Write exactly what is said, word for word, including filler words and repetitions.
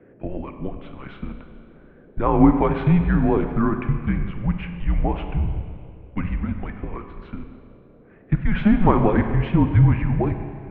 All at once, I said. Now, if I save your life, there are two things which you must do. But he read my thoughts and said, If you save my life, you shall do as you like.